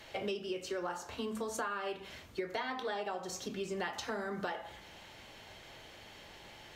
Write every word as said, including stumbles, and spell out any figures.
Maybe it's your less painful side, your bad leg, I'll just keep using that term, but